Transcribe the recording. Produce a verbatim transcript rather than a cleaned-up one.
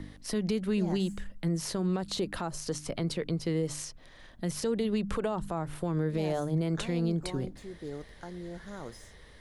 So did we yes. weep, and so much it cost us to enter into this, and so did we put off our former veil yes, in entering into it. I am going to build a new house.